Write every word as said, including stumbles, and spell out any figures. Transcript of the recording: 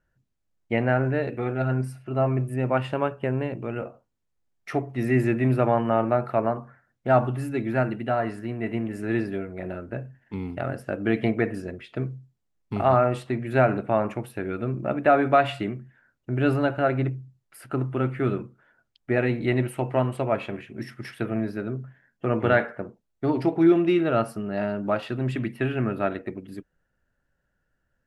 Genelde böyle hani sıfırdan bir diziye başlamak yerine böyle çok dizi izlediğim zamanlardan kalan, ya bu dizi de güzeldi bir daha izleyeyim dediğim dizileri izliyorum genelde. Hmm. Ya mesela Breaking Bad izlemiştim. Hı hı. Aa işte güzeldi falan, çok seviyordum. Ben bir daha bir başlayayım. Birazına kadar gelip sıkılıp bırakıyordum. Bir ara yeni bir Sopranos'a başlamışım. Üç buçuk sezon izledim. Sonra Hı. bıraktım. Yo, çok uyum değildir aslında yani. Başladığım işi bitiririm özellikle bu dizi